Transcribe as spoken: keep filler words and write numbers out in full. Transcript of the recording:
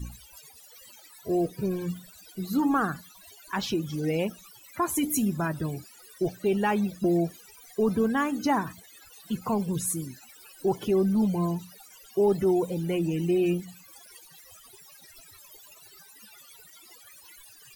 Òkun, Zuma, Àṣejìrẹ́, Fásitì Ìbàdàn, Òkè-Láyípo, Odò Niger, Ìkọgùsì, Òkè Olúmọ, Odò Ẹlẹ́yẹlé.